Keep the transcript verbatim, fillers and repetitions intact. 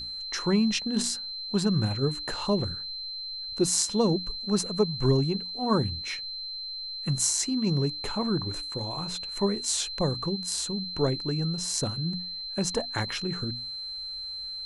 Strangeness was a matter of color. The slope was of a brilliant orange, and seemingly covered with frost, for it sparkled so brightly in the sun as to actually hurt